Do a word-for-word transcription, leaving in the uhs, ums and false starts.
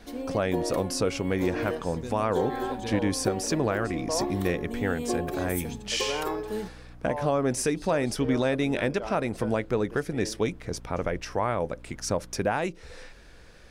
Claims on social media have gone viral due to some similarities in their appearance and age. Back home, and seaplanes will be landing and departing from Lake Belly Griffin this week as part of a trial that kicks off today.